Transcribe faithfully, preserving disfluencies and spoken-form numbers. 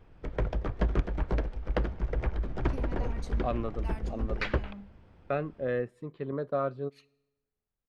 Kelime dağarcığını. Anladım, dağarcığını anladım. kullanıyorum. Ben e, sizin kelime dağarcığınız